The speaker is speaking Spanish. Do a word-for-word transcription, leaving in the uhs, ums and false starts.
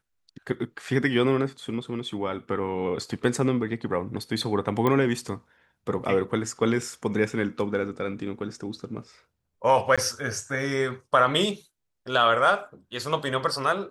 Cre- Fíjate que yo ando en una situación más o menos igual, pero estoy pensando en ver Jackie Brown. No estoy seguro, tampoco no la he visto. Pero a ver, Sí. ¿cuáles, cuáles pondrías en el top de las de Tarantino? ¿Cuáles te gustan más? Oh, pues, este, para mí, la verdad, y es una opinión personal,